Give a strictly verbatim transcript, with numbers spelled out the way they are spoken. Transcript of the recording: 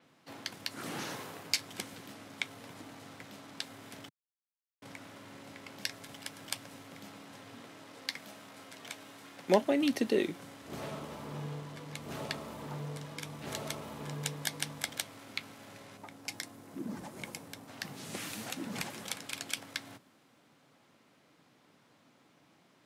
What do I need to do?